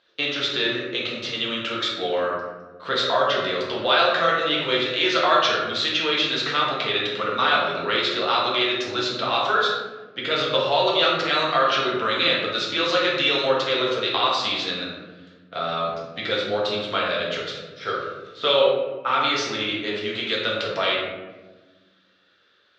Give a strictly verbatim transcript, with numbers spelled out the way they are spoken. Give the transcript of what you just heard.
Interested in continuing to explore Chris Archer deals. The wild card in the equation is Archer, whose situation is complicated, to put it mildly. The Rays feel obligated to listen to offers because of the haul of young talent Archer would bring in, but this feels like a deal more tailored for the offseason uh, because more teams might have interest. Sure. So, obviously, if you could get them to bite